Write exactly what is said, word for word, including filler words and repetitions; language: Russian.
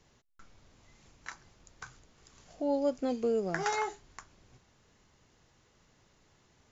холодно было